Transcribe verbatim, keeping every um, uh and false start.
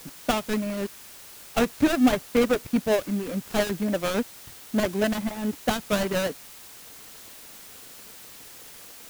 soccer news. Uh, two of my favorite people in the entire universe, Meg Linehan, staff writer at